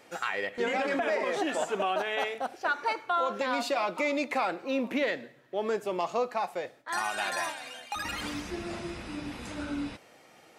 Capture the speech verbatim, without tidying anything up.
来的，有点背是什么呢？小配包。我等一下给你看影片，我们怎么喝咖啡。好，来来。